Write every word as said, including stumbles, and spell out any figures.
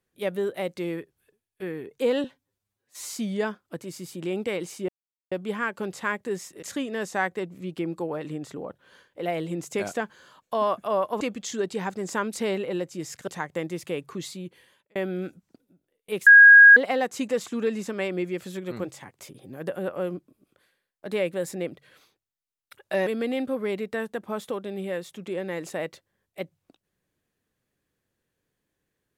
jeg ved, at øh, øh, El siger, og det er Cecilie Engdahl siger, at vi har kontaktet Trine og sagt, at vi gennemgår al hendes lort, eller alle hendes tekster, ja. og, og, og det betyder, at de har haft en samtale, eller de har skrevet takten, det skal jeg ikke kunne sige. Øhm, alle artikler slutter ligesom af med, at vi har forsøgt at kontakte hende, og, og, og, og det har ikke været så nemt. Øh, men inde på Reddit, der, der påstår den her studerende altså, at, at